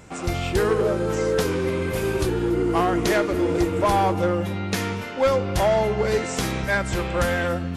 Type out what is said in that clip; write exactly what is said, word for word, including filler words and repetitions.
Assurance, our Heavenly Father will always answer prayer.